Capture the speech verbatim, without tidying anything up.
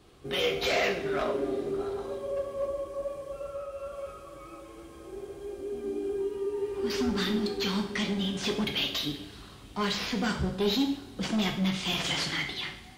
बेचैन रहूंगा। कुसुम भानु चौंक कर नींद से उठ बैठी और सुबह होते ही उसने अपना फैसला सुना दिया।